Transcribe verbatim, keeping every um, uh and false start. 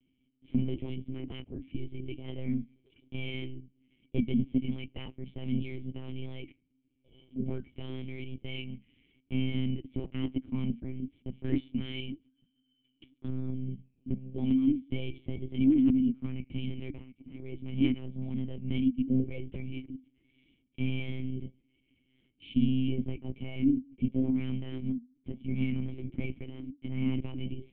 and the joints in my back were fusing together, and it'd been sitting like that for seven years without any, like, work done or anything. And so at the conference, the first night, um, the woman on stage said, does anyone have any chronic pain in their back? And I raised my hand. I was one of the many people who raised their hands. And she is like, okay, people around them, put your hand on them and pray for them. And I had about maybe